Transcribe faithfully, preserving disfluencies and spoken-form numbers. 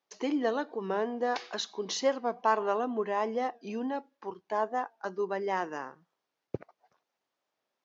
Al castell de la Comanda es conserva part de la muralla i una portada adovellada.